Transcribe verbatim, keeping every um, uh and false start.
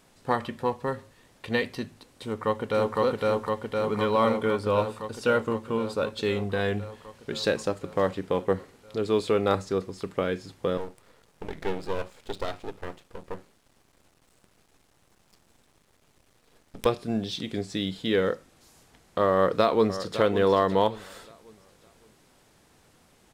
party popper connected to a crocodile, crocodile, crocodile. When the alarm goes off, a servo pulls that chain down, which sets off the party popper. There's also a nasty little surprise as well when it goes off just after the party popper. The buttons you can see here are, that one's to turn the alarm off.